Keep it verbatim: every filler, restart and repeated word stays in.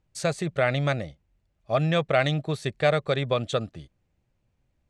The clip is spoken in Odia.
ମାଂସାଶୀ ପ୍ରାଣୀମାନେ, ଅନ୍ୟ ପ୍ରାଣୀଙ୍କୁ ଶିକାର କରି ବଞ୍ଚନ୍ତି ।